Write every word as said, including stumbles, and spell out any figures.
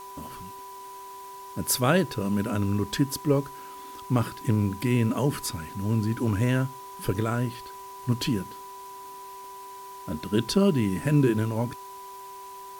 Ein zweiter mit einem Notizblock macht im Gehen Aufzeichnungen, sieht umher, vergleicht, notiert. Ein dritter, die Hände in den Rock,